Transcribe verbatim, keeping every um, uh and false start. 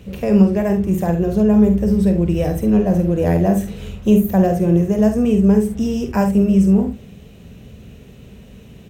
que debemos garantizar no solamente su seguridad, sino la seguridad de las instalaciones de las mismas y asimismo